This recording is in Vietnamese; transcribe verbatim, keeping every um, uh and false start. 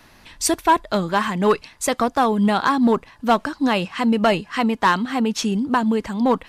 Xuất phát ở ga Hà Nội sẽ có tàu N A một vào các ngày hai mươi bảy, hai mươi tám, hai mươi chín, ba mươi tháng một